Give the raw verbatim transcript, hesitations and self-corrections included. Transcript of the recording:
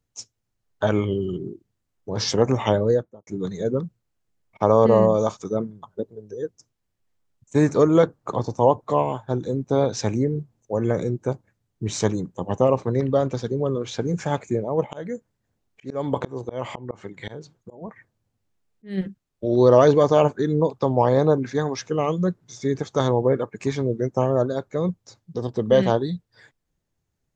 المؤشرات الحيوية بتاعت البني آدم، حرارة، امم. ضغط دم، حاجات من ديت، تبتدي تقول لك أو تتوقع هل أنت سليم ولا أنت مش سليم. طب هتعرف منين بقى أنت سليم ولا مش سليم؟ في حاجتين. أول حاجة، في لمبة كده صغيرة حمراء في الجهاز بتنور، امم. ولو عايز بقى تعرف ايه النقطة المعينة اللي فيها مشكلة عندك، بتبتدي تفتح الموبايل ابلكيشن اللي انت عامل عليه اكونت، ده بتبعت امم. عليه،